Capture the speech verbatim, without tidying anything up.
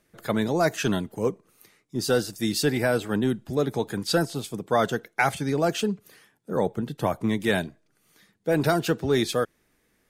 upcoming election, unquote. He says if the city has renewed political consensus for the project after the election, they're open to talking again. Bend Township Police are